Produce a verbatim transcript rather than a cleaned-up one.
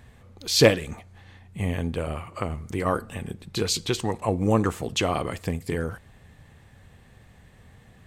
setting and uh, uh, the art, and it just just a wonderful job, I think, there.